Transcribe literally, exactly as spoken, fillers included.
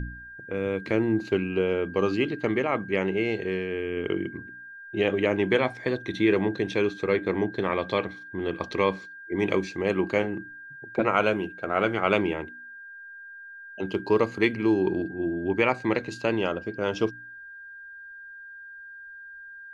آه، كان في البرازيل، كان بيلعب يعني ايه، آه، يعني بيلعب في حتت كتيرة، ممكن شادو سترايكر، ممكن على طرف من الأطراف يمين أو شمال، وكان كان عالمي، كان عالمي عالمي يعني. كانت الكورة في رجله، و- و- وبيلعب في مراكز تانية على فكرة، أنا شفت.